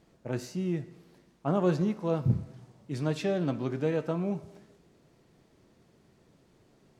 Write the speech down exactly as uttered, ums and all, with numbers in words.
России, она возникла изначально благодаря тому,